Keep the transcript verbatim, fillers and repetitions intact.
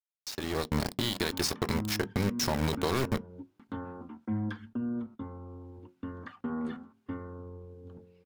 Серьезно. И игроки сотрудничают. Ну чё, мы тоже?